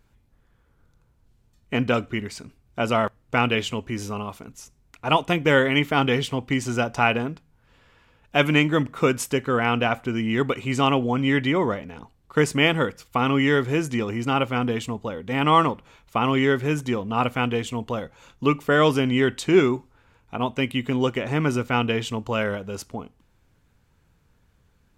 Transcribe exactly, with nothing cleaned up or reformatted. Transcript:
and Doug Peterson as our foundational pieces on offense. I don't think there are any foundational pieces at tight end. Evan Engram could stick around after the year, but he's on a one-year deal right now. Chris Manhertz, final year of his deal. He's not a foundational player. Dan Arnold, final year of his deal. Not a foundational player. Luke Farrell's in year two. I don't think you can look at him as a foundational player at this point.